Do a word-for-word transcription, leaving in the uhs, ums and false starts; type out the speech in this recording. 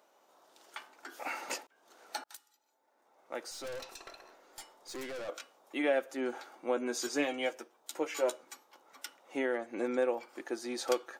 Like so. So you gotta, you have to, when this is in, you have to push up here in the middle because these hook